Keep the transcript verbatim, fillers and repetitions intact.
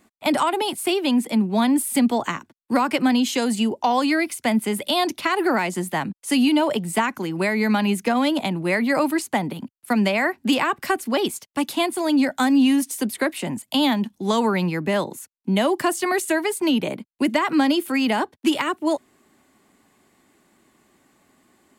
and automate savings in one simple app. Rocket Money shows you all your expenses and categorizes them, so you know exactly where your money's going and where you're overspending. From there, the app cuts waste by canceling your unused subscriptions and lowering your bills. No customer service needed. With that money freed up, the app will